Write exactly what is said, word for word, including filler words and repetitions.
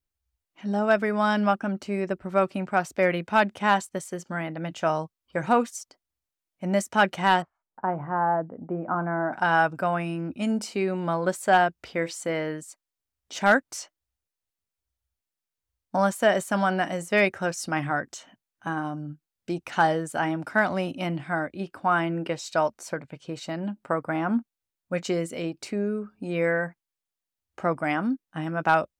Hello, everyone. Welcome to the Provoking Prosperity Podcast. This is Miranda Mitchell, your host. In this podcast, I had the honor of going into Melissa Pierce's chart. Melissa is someone that is very close to my heart um, because I am currently in her Equine Gestalt Certification program, which is a two-year program. I am about